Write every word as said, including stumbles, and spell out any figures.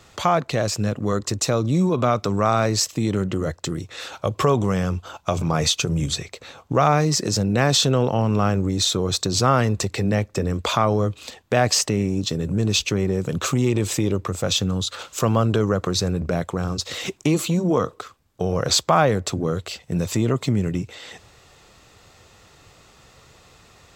podcast network to tell you about the Rise Theater Directory, a program of Maestro Music. Rise is a national online resource designed to connect and empower backstage and administrative and creative theater professionals from underrepresented backgrounds. If you work or aspire to work in the theater community,